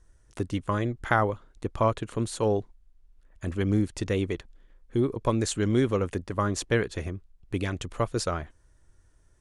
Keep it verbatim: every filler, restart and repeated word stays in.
The divine power departed from Saul and removed to David, who, upon this removal of the divine spirit to him, began to prophesy.